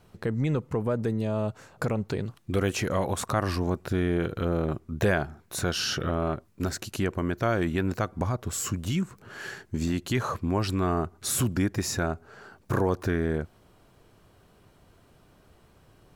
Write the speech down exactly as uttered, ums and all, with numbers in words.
Кабміну проведення карантину. До речі, а оскаржувати е, де? Це ж, е, наскільки я пам'ятаю, є не так багато судів, в яких можна судитися проти